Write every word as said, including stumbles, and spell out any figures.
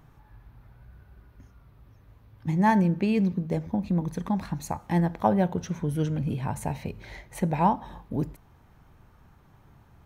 هنا راني نبيض قدامكم كيما قلت لكم خمسة. انا بقاو لي راكم تشوفوا زوج من هيها صافي سبعة و